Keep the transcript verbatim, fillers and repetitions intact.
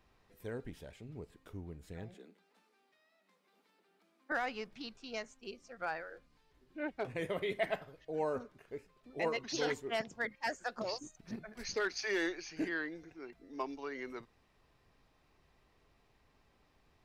therapy session with Koo and Sanchin. For all you P T S D survivors. Oh, yeah. Or, or and the T stands for testicles. We start see, hearing like mumbling in the